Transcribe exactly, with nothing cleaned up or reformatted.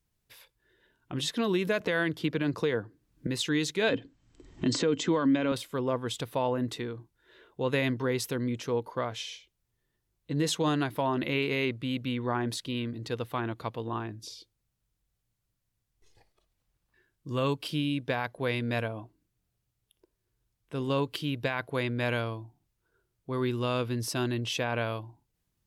I'm just going to leave that there and keep it unclear. Mystery is good, and so too are meadows for lovers to fall into while they embrace their mutual crush. In this one, I fall an A A B B rhyme scheme until the final couple lines. Low-key backway meadow. The low-key backway meadow, where we love in sun and shadow,